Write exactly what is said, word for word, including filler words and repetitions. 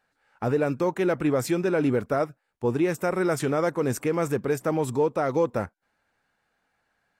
Adelantó que la privación de la libertad podría estar relacionada con esquemas de préstamos gota a gota,